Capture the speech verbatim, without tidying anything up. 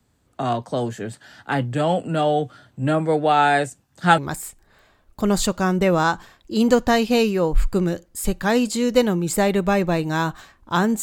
uh, closures. I don't know number-wise how... この書簡では、インド太平洋を含む世界中でのミサイル売買が安全